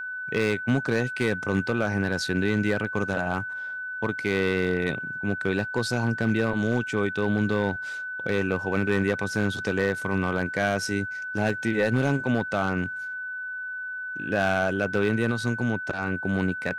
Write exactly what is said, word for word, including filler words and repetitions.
Eh, ¿cómo crees que de pronto la generación de hoy en día recordará? Porque como que hoy las cosas han cambiado mucho y todo el mundo, eh, los jóvenes de hoy en día pasan en su teléfono, no hablan casi. Las actividades no eran como tan, la- las de hoy en día no son como tan comunicativas